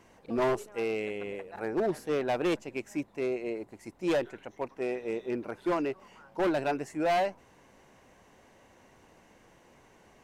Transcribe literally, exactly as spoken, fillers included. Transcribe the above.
nos eh, reduce la brecha que, existe, eh, que existía entre el transporte eh, en regiones con las grandes ciudades.